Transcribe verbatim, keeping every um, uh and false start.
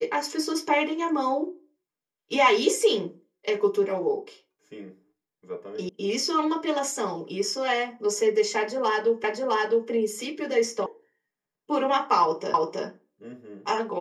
as pessoas perdem a mão. E aí sim é cultura woke. Sim, exatamente. E isso é uma apelação. Isso é você deixar de lado, ficar de lado o princípio da história por uma pauta. pauta. Uhum. Agora,